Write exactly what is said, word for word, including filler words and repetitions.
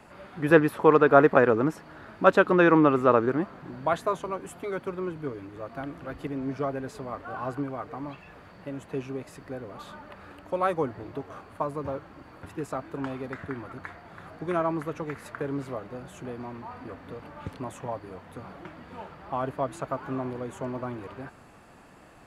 Güzel bir skorla da galip ayrıldınız. Maç hakkında yorumlarınızı alabilir miyim? Baştan sona üstün götürdüğümüz bir oyundu zaten. Rakibin mücadelesi vardı, azmi vardı ama henüz tecrübe eksikleri var. Kolay gol bulduk. Fazla da vitesi arttırmaya gerek duymadık. Bugün aramızda çok eksiklerimiz vardı. Süleyman yoktu, Nasuh abi yoktu. Arif abi sakatlığından dolayı sonradan girdi.